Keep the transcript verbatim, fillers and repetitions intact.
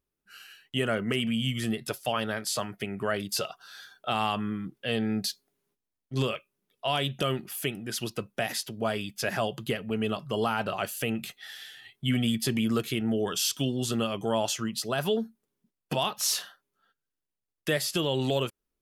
you know, maybe using it to finance something greater. Um, and look, I don't think this was the best way to help get women up the ladder. I think you need to be looking more at schools and at a grassroots level, but there's still a lot of